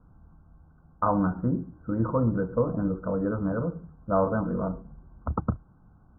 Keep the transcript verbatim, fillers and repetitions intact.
Aun así, su hijo ingresó en los Caballeros Negros, la orden rival.